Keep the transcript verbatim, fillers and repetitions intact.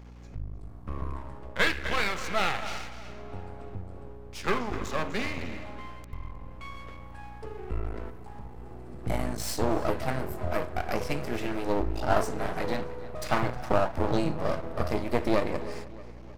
Eight-player Smash! Choose a me! And so I kind of, I, I think there's going to be a little pause in that. I didn't time it properly, but okay, you get the idea.